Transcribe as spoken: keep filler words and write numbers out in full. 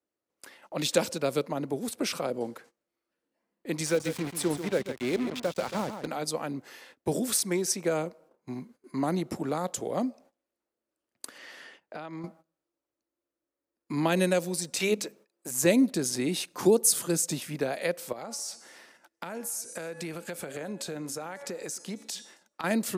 Und ich dachte, da wird meine Berufsbeschreibung in dieser Definition wiedergegeben. Ich dachte, aha, ich bin also ein berufsmäßiger Manipulator. Ähm, meine Nervosität senkte sich kurzfristig wieder etwas, als äh, die Referentin sagte, es gibt Einfluss